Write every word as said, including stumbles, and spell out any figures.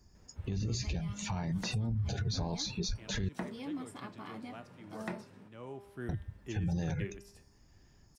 Users can fine-tune the results using three. Dia masak apa aja? No fruit is produced.